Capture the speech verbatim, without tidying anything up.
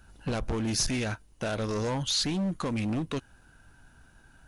La policía tardó cinco minutos